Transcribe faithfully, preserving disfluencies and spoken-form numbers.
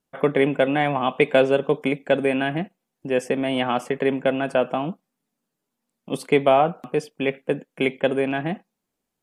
को ट्रिम करना है वहाँ पे कर्सर को क्लिक कर देना है, जैसे मैं यहाँ से ट्रिम करना चाहता हूँ। उसके बाद पे स्प्लिट पे क्लिक कर देना है